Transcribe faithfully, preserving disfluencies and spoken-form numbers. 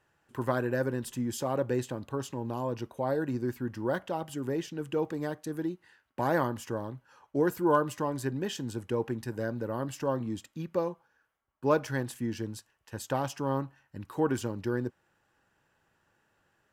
provided evidence to U S A D A based on personal knowledge acquired either through direct observation of doping activity by Armstrong or through Armstrong's admissions of doping to them that Armstrong used E P O, blood transfusions, testosterone, and cortisone during the